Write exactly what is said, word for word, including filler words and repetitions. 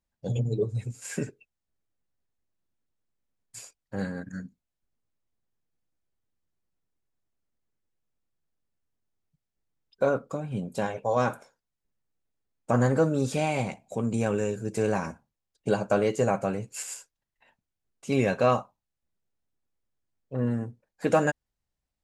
อันนี้ไม่รู้อ่าก็ก็เห็นใจเพราะว่าตอนนั้นก็มีแค่คนเดียวเลยคือเจอหลาดเจอหลาดตอเลสเจอหลาดตอเลสที่เหลือก็อืมคือตอนนั้น